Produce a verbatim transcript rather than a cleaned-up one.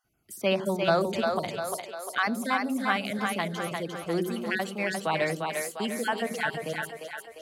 Say hello to Quince. I'm standing high in essentials like cozy cashmere sweaters, sleek leather jackets,